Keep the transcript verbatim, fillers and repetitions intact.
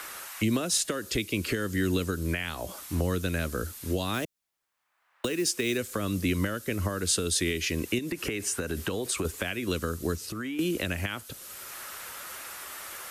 You must start taking care of your liver now more than ever. Why? Latest data from the American Heart Association indicates that adults with fatty liver were three and a half